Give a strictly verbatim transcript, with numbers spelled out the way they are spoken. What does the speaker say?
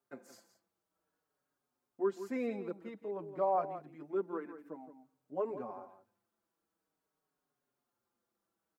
We're seeing the people of God need to be liberated from one God